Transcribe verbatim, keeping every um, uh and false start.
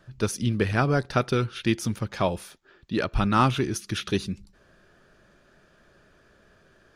das ihn beherbergt hatte, steht zum Verkauf. Die Apanage ist gestrichen.